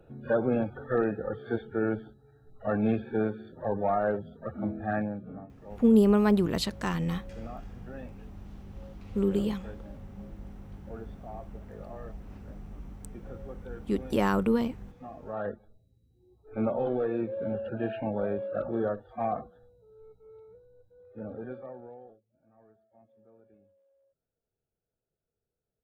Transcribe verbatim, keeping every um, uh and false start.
that we encourage our sisters, our nieces, our wives, our companions, and our girlfriends. พรุ่งนี้มันวันหยุดราชการนะรู้หรือยังหยุดยาวด้วย In the old ways, in the traditional ways that we are taught, you know, it is our role and our responsibility